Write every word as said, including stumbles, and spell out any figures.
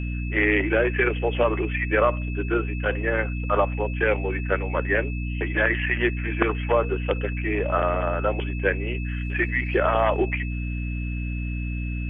Et il a été responsable aussi des rapts de deux Italiens à la frontière mauritano-malienne. Il a essayé plusieurs fois de s'attaquer à la Mauritanie. C'est lui qui a occupé